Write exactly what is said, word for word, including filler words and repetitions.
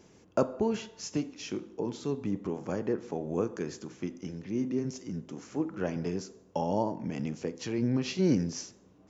A push stick should also be provided for workers to feed ingredients into food grinders or manufacturing machines